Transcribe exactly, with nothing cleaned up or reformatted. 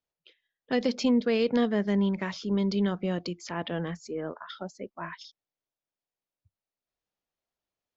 Roeddet ti'n dweud na fydden ni'n gallu mynd i nofio dydd Sadwrn a Sul achos ei gwallt.